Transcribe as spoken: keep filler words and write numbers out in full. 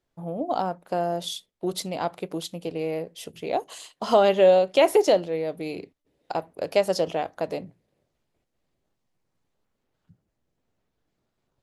हूँ आपका श- पूछने आपके पूछने के लिए शुक्रिया। और अ, कैसे चल रही है अभी? आप कैसा चल रहा है आपका दिन?